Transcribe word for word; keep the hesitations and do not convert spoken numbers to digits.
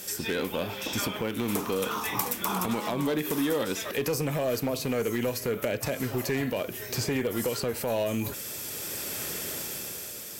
It's a bit of a disappointment, but I'm, I'm ready for the Euros. It doesn't hurt as much to know that we lost a better technical team, but to see that we got so far and